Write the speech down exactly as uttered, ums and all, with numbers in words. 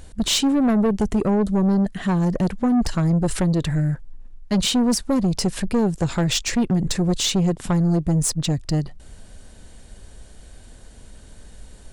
But she remembered that the old woman had at one time befriended her, and she was ready to forgive the harsh treatment to which she had finally been subjected.